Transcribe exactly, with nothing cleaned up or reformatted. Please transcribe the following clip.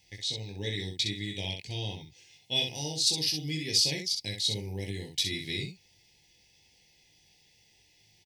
X Zone Radio T V dot com. On all social media sites, X Zone Radio T V.